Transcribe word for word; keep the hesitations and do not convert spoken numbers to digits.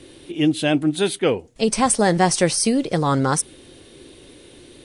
In San Francisco, a Tesla investor sued Elon Musk